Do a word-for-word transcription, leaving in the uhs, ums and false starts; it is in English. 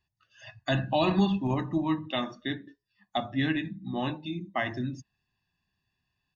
An almost word-to-word transcript appeared in Monty Python's